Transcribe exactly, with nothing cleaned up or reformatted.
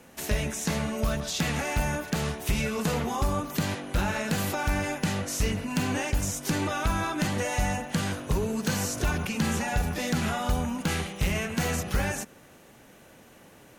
Thanks in what you have. Feel the warmth by the fire. Sitting next to mom and dad. Oh, the stockings have been hung. And there's presents.